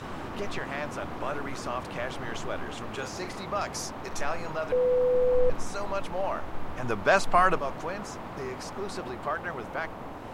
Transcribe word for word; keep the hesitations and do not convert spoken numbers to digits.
Get your hands on buttery soft cashmere sweaters from just sixty bucks, Italian leather, and so much more. And the best part about Quince, they exclusively partner with back...